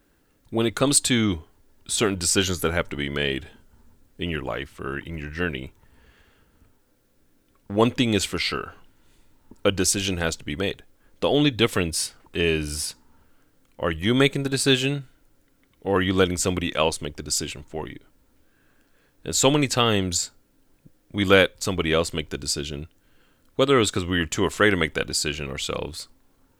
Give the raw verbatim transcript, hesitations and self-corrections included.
When it comes to certain decisions that have to be made in your life or in your journey, one thing is for sure. A decision has to be made. The only difference is, are you making the decision or are you letting somebody else make the decision for you? And so many times we let somebody else make the decision, whether it was because we were too afraid to make that decision ourselves,